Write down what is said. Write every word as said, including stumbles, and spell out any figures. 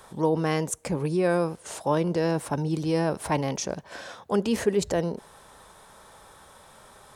Romance, Career, Freunde, Familie, Financial. Und die fülle ich dann